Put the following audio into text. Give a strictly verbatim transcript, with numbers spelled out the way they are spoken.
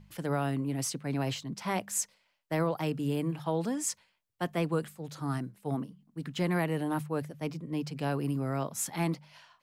for their own, you know, superannuation and tax. They're all A B N holders, but they worked full-time for me. We generated enough work that they didn't need to go anywhere else. And